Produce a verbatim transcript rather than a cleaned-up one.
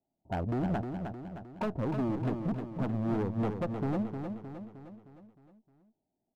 Tại bí mật có thể vì mục đích phòng ngừa một bất cứ